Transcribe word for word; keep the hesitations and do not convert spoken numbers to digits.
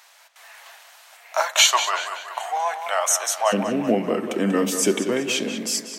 Actually, quietness is my normal mode in most situations.